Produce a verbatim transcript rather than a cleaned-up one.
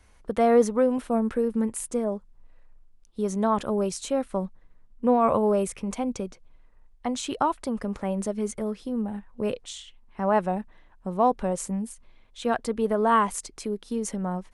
but there is room for improvement still. He is not always cheerful, nor always contented, and she often complains of his ill humour, which, however, of all persons, she ought to be the last to accuse him of.